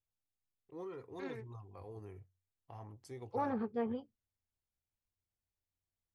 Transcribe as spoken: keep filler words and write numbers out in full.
오늘, 오늘 응. 전화한 거야, 오늘. 아, 한번 오늘 찍어봐야. 갑자기?